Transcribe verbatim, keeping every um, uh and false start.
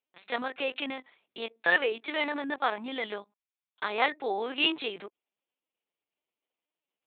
Customer കേക്കിന് എത്ര wait വേണമെന്ന് പറഞ്ഞില്ലല്ലോ. അയാൾ പോവുകയും ചെയ്തു.